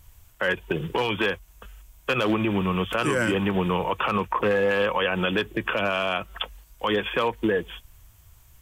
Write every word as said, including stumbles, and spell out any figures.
person. What was it? Then I wouldn't even know. So be anyone or kind of prayer or analytical or selfless.